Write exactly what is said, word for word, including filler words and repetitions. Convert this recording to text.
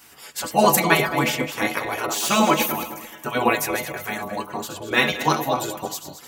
Supporting Make-A-Wish U K, and we had so much fun that we wanted to make it available across as many platforms as possible.